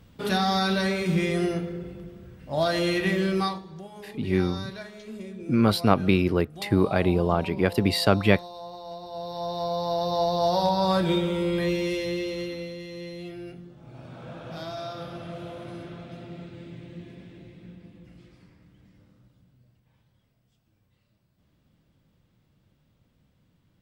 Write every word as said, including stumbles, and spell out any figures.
You must not be like too ideologic. You have to be subject.